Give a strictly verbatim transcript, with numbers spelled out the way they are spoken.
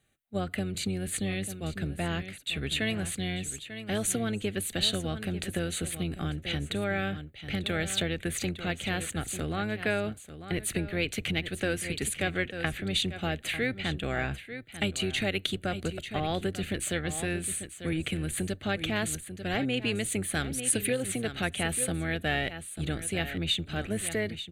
Welcome to new listeners, welcome, welcome back to, to returning back listeners. To returning I also listeners. want to give a special welcome to those listening on Pandora. on Pandora. Pandora started listing Pandora podcasts started not so long podcast ago, so long and it's been great to connect with those who discovered those Affirmation Pod through Pandora. through Pandora. I do try to keep up with all the different services different where you can listen to podcasts, listen to but podcasts, I may be missing some. So if you're listening to podcasts somewhere that you don't see Affirmation Pod listed,